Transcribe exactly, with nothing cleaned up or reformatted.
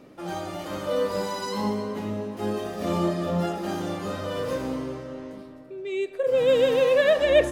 Mi credes